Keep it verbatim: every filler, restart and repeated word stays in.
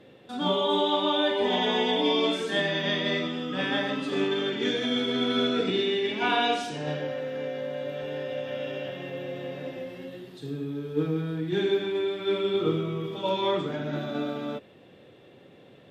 More can he say than to you he has said, to you forever.